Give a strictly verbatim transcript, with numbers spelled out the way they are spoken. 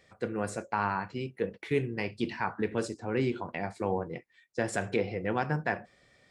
จำนวนสตาร์ที่เกิดขึ้นใน GitHub repository ของ Airflow เนี่ยจะสังเกตเห็นได้ว่าตั้งแต่